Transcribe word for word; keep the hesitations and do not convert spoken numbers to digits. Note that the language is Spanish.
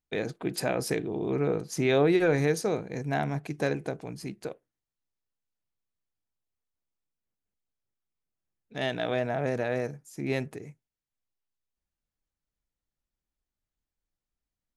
He escuchado seguro. Sí, obvio, es eso. Es nada más quitar el taponcito. Bueno, bueno, a ver, a ver. Siguiente.